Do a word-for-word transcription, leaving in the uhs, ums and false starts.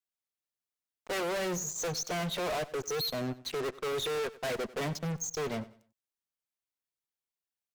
There was substantial opposition to the closure by the Brenton student.